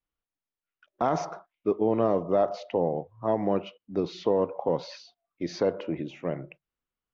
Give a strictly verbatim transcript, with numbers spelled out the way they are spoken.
"Ask the owner of that store how much the sword costs," he said to his friend.